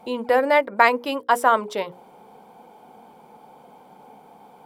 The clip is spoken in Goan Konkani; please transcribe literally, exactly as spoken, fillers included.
इंटरनॅट बँकिंग आसा आमचें.